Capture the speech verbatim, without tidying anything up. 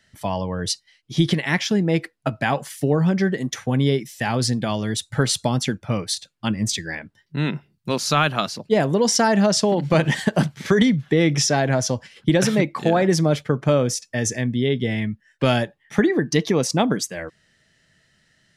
followers. He can actually make about four hundred twenty-eight thousand dollars per sponsored post on Instagram. Mm, little side hustle. Yeah, a little side hustle, but a pretty big side hustle. He doesn't make quite yeah. as much per post as N B A Game, but pretty ridiculous numbers there.